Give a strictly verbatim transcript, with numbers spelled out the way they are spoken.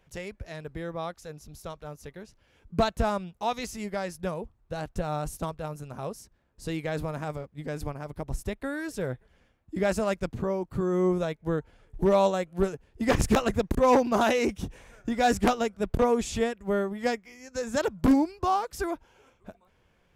tape and a beer box and some Stomp Down stickers. But um, obviously, you guys know that uh, Stomp Down's in the house. So you guys want to have a you guys want to have a couple stickers, or you guys are like the pro crew, like we're we're all like really, you guys got like the pro mic, you guys got like the pro shit. Where we got, is that a boom box or?